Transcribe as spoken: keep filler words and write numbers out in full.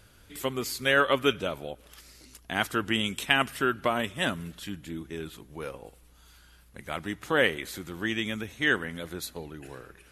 from the snare of the devil after being captured by him to do his will. May God be praised through the reading and the hearing of his holy word.